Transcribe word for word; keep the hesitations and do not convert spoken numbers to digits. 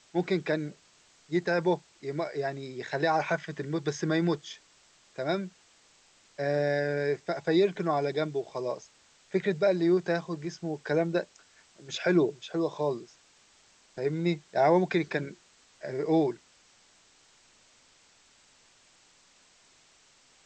ممكن كان يتعبه، يم- يعني يخليه على حافة الموت بس ما يموتش. تمام. آه ف- فيركنه على جنبه وخلاص. فكرة بقى اللي يوتا ياخد جسمه والكلام ده مش حلو، مش حلوة خالص. فاهمني؟ يعني هو ممكن كان يقول